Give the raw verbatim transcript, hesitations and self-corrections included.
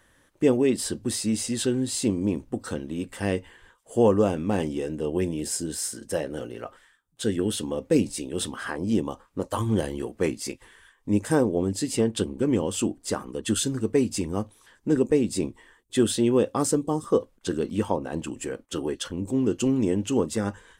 便为此不惜牺牲性命，不肯离开霍乱蔓延的威尼斯，死在那里了。这有什么背景，有什么含义吗？那当然有背景。你看我们之前整个描述讲的就是那个背景啊，那个背景就是因为阿森巴赫这个一号男主角，这位成功的中年作家